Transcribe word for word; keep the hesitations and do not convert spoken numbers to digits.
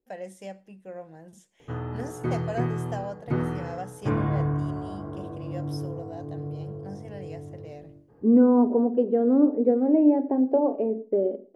parecía Peak Romance. No sé si te acuerdas de esta otra que se llamaba Sierra Latini, que escribió Absurda también. No sé si la llegaste a leer. No, como que yo no, yo no leía tanto este